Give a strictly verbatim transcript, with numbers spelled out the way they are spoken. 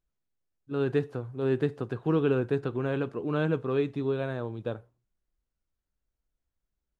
Lo detesto, lo detesto, te juro que lo detesto, que una vez lo, pro- una vez lo probé y tuve ganas de vomitar.